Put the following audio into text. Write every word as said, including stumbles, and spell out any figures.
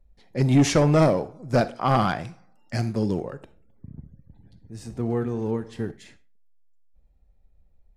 and you shall know that I am the Lord. This is the word of the Lord, church.